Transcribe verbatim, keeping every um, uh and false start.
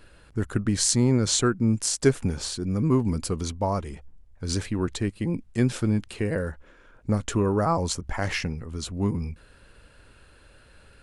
There could be seen a certain stiffness in the movements of his body, as if he were taking infinite care not to arouse the passion of his wound.